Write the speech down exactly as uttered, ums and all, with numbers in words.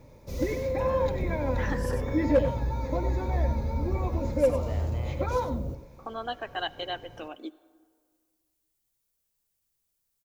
そうだよね。この中から選べとは言って